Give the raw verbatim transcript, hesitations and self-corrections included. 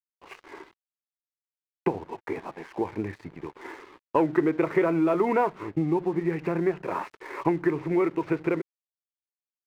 Todo queda desguarnecido. Aunque me trajeran la luna, no podría echarme atrás. Aunque los muertos se estremecieran.